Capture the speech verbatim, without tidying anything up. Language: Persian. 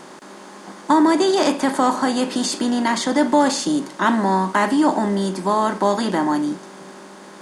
آماده اتفاقهای پیشبینی نشده باشید، اما قوی و امیدوار باقی بمانید.